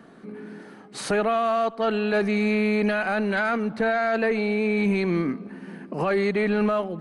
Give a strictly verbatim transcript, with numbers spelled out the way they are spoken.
صراط الذين أنعمت عليهم غير المغضوب